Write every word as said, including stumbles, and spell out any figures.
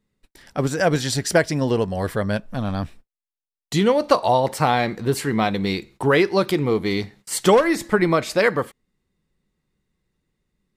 I was I was just expecting a little more from it. I don't know. Do you know what the all-time, this reminded me, great looking movie. Story's pretty much there, but